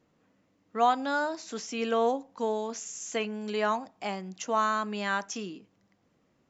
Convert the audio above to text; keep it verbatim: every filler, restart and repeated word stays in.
Ronald Susilo Koh Seng Leong and Chua Mia Tee